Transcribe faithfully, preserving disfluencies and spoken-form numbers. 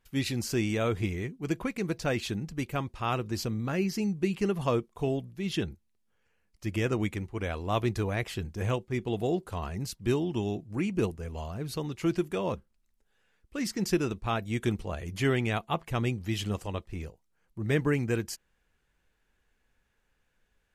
Vision C E O here with a quick invitation to become part of this amazing beacon of hope called Vision. Together we can put our love into action to help people of all kinds build or rebuild their lives on the truth of God. Please consider the part you can play during our upcoming Visionathon appeal, remembering that it's